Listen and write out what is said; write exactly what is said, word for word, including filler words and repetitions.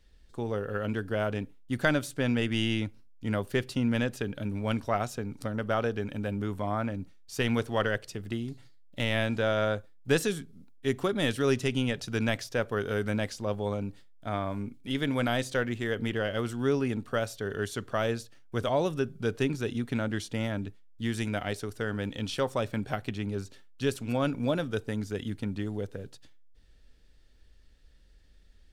school or, or undergrad, and you kind of spend maybe, you know, fifteen minutes in, in one class and learn about it and, and then move on. And same with water activity. And uh, this is equipment is really taking it to the next step or, or the next level. And um, even when I started here at Meter, I, I was really impressed or, or surprised with all of the, the things that you can understand using the isotherm, and, and shelf life in packaging is just one one of the things that you can do with it.